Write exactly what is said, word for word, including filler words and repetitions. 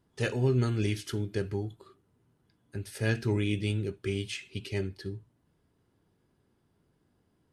The old man leafed through the book, and fell to reading a page he came to.